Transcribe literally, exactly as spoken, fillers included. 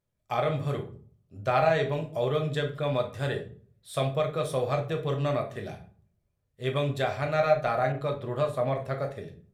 ଆରମ୍ଭରୁ, ଦାରା ଏବଂ ଔରଙ୍ଗଜେବଙ୍କ ମଧ୍ୟରେ ସମ୍ପର୍କ ସୌହାର୍ଦ୍ଦ୍ୟପୂର୍ଣ୍ଣ ନଥିଲା, ଏବଂ ଜାହାନାରା ଦାରାଙ୍କ ଦୃଢ଼ ସମର୍ଥକ ଥିଲେ ।